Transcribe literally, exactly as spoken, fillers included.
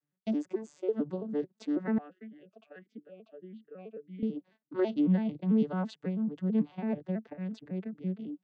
It is conceivable that two hermaphroditic entities, greater beauty, might unite and leave offspring which would inherit their parents' greater beauty.